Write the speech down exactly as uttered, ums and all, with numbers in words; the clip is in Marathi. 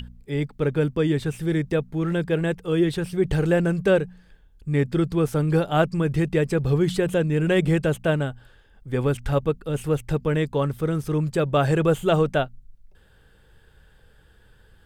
एक प्रकल्प यशस्वीरित्या पूर्ण करण्यात अयशस्वी ठरल्यानंतर नेतृत्व संघ आतमध्ये त्याच्या भविष्याचा निर्णय घेत असताना व्यवस्थापक अस्वस्थपणे कॉन्फरन्स रूमच्या बाहेर बसला होता.